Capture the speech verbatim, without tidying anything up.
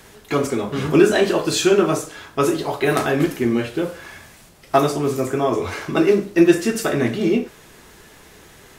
Ganz genau. Mhm. Und das ist eigentlich auch das Schöne, was, was ich auch gerne allen mitgeben möchte. Andersrum ist es ganz genauso. Man investiert zwar Energie,